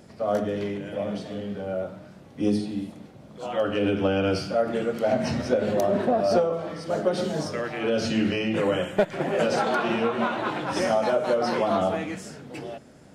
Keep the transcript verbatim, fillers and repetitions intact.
Stargate, launching the B S G. Stargate Atlantis. Stargate Atlantis. So, so my question is... Stargate S U V. Or wait. S U V. No, that, that was one off.